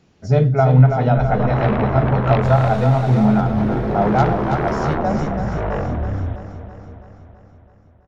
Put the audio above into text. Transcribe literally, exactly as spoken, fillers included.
exemple, una fallada cardíaca important pot causar edema pulmonar, pleural, ascites